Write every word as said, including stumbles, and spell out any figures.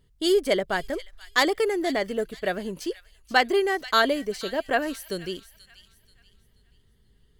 ఈ జలపాతం అలకనంద నదిలోకి ప్రవహించి బద్రీనాథ్ ఆలయ దిశగా ప్రవహిస్తుంది.